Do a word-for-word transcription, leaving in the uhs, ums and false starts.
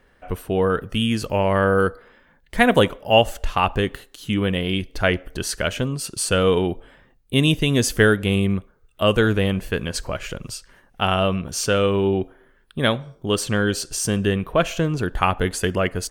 before. These are kind of like off-topic Q and A type discussions. So anything is fair game other than fitness questions. Um, so, you know, listeners send in questions or topics they'd like us